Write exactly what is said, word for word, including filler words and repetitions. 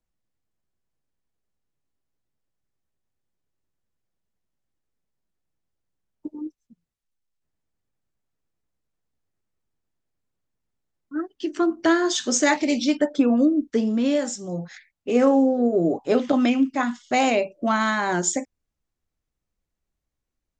Ai, que fantástico! Você acredita que ontem mesmo eu, eu tomei um café com a